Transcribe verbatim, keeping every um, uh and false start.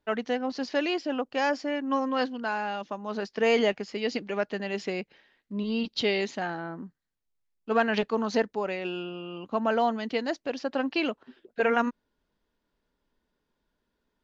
Ahorita digamos es feliz en lo que hace, no, no es una famosa estrella, qué sé yo, siempre va a tener ese niche, esa, lo van a reconocer por el Home Alone, ¿me entiendes? Pero está tranquilo. Pero la